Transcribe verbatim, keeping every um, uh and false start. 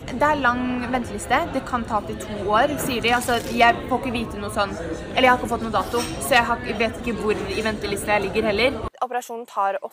Det er lang venteliste, det kan ta til to år, sier de. Altså, jeg får ikke vite noe sånn, eller jeg har ikke fått noe dato, så jeg har, vet ikke hvor i venteliste jeg ligger heller. Operasjonen tar åtte